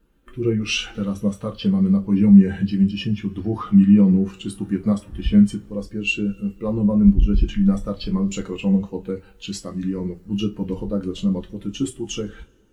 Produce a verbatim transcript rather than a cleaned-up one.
które już teraz na starcie mamy na poziomie dziewięćdziesiąt dwa milionów trzysta piętnaście tysięcy. Po raz pierwszy w planowanym budżecie, czyli na starcie mamy przekroczoną kwotę trzysta milionów. Budżet po dochodach zaczynamy od kwoty trzysta trzy